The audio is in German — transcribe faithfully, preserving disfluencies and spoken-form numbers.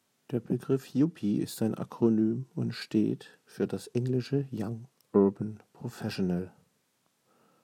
Der Begriff Yuppie ist ein Akronym und steht für das englische Young Urban Professional.